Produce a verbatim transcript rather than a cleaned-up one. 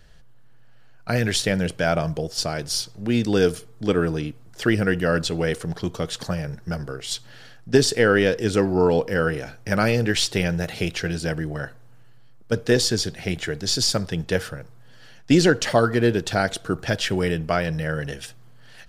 I understand there's bad on both sides. We live literally three hundred yards away from Ku Klux Klan members. This area is a rural area, and I understand that hatred is everywhere. But this isn't hatred. This is something different. These are targeted attacks perpetuated by a narrative.